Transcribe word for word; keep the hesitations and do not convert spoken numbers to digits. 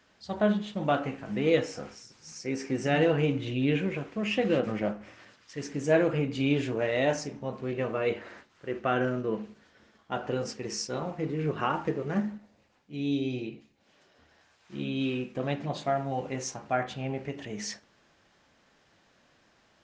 Só para a gente não bater cabeça, se vocês quiserem eu redijo, já estou chegando já. Se vocês quiserem eu redijo essa, enquanto o William vai preparando a transcrição, redijo rápido, né? E, e também transformo essa parte em M P três.